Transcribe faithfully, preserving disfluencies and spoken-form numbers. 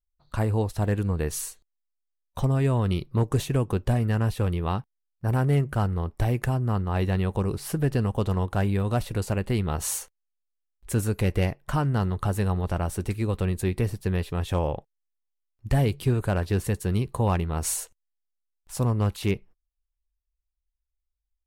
解放されるのです。このように黙示録だいなな章には、ななねんかんの大観難の間に起こるすべてのことの概要が記されています。続けて、観難の風がもたらす出来事について説明しましょう。だいきゅうからじゅっ節にこうあります。その後、